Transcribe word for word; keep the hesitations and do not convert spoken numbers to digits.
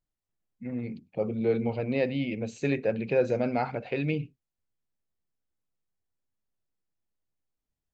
مم. طب المغنية دي مثلت قبل كده زمان مع أحمد حلمي؟